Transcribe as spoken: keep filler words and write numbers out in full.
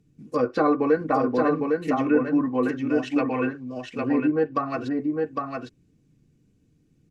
চাল বলেন, ডাল চাল বলেন, খেজুরের গুড় বলেন, মশলা বলেন, মশলা বলেন, রেডিমেড বাংলাদেশ রেডিমেড বাংলাদেশ